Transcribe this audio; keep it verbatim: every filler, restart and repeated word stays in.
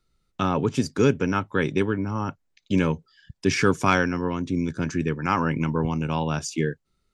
uh, which is good, but not great. They were not, you know, the surefire number one team in the country. They were not ranked number one at all last year.